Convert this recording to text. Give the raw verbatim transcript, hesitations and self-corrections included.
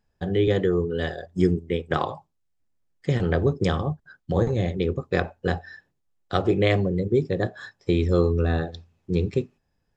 anh đi ra đường là dừng đèn đỏ, cái hành động rất nhỏ mỗi ngày đều bắt gặp. Là ở Việt Nam mình em biết rồi đó, thì thường là những cái